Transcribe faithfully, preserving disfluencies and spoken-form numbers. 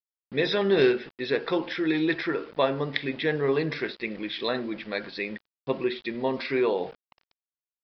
Maisonneuve is a culturally literate bi-monthly general interest English language magazine published in Montreal.